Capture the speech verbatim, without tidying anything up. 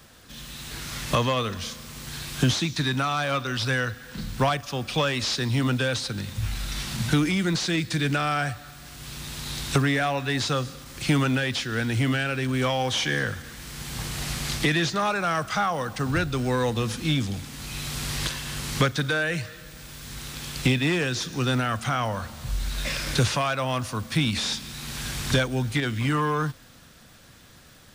of others, who seek to deny others their rightful place in human destiny, who even seek to deny the realities of human nature and the humanity we all share. It is not in our power to rid the world of evil, but today it is within our power to fight on for peace that will give your